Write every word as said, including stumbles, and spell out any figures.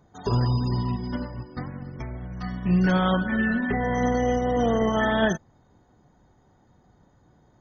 Nam mô